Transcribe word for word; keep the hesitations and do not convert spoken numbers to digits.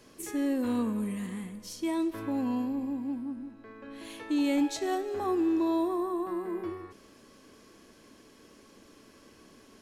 次偶然相逢，烟尘蒙蒙。